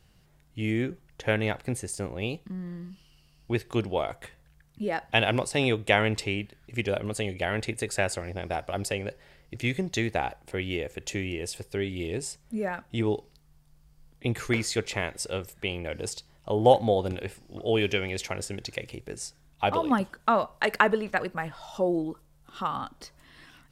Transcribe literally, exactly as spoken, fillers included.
you turning up consistently mm. with good work. Yeah. And I'm not saying you're guaranteed, if you do that, I'm not saying you're guaranteed success or anything like that, but I'm saying that if you can do that for a year, for two years, for three years, yeah, you will increase your chance of being noticed a lot more than if all you're doing is trying to submit to gatekeepers. I believe. Oh my, oh, I, I believe that with my whole heart.